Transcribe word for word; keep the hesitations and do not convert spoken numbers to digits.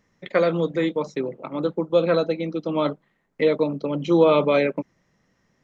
খেলার মধ্যেই পসিবল। আমাদের ফুটবল খেলাতে কিন্তু তোমার এরকম তোমার জুয়া বা এরকম